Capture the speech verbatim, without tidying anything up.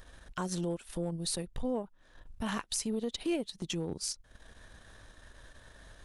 As Lord Fawn was so poor, perhaps he would adhere to the jewels.